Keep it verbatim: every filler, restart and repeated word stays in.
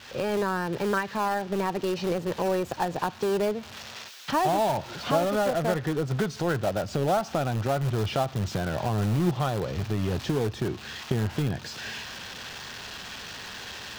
in um, in my car, the navigation isn't always as updated. How oh, it, how no, no, no, I've got a good, that's a good story about that. So last night I'm driving to a shopping center on a new highway, the uh, two oh two here in Phoenix.